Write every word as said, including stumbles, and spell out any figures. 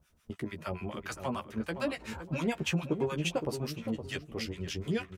там, космонавтами и так далее. У меня почему-то была мечта, потому что у меня дед тоже инженер,